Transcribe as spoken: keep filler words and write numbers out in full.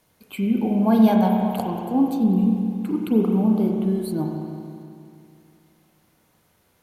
effectue au moyen d'un contrôle continu tout au long des deux ans.